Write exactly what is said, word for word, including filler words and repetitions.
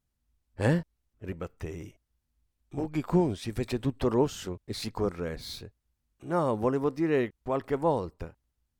Eh? Ribattei. Mughi-kun si fece tutto rosso e si corresse. No, volevo dire qualche volta.